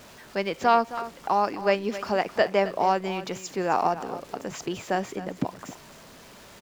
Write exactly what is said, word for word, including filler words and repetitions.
When it's all all when you've collected them all, then you just fill out all the all the spaces in the box.